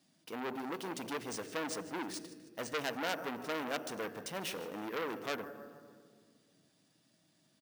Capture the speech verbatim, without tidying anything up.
and will be looking to give his offense a boost, as they have not been playing up to their potential in the early part of